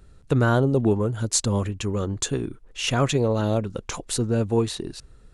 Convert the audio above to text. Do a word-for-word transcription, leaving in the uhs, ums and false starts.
The man and the woman had started to run too, shouting aloud at the tops of their voices.